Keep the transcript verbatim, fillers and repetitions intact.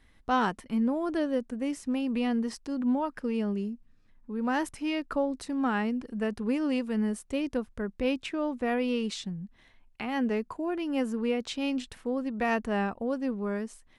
But in order that this may be understood more clearly, we must here call to mind that we live in a state of perpetual variation, and according as we are changed for the better or the worse,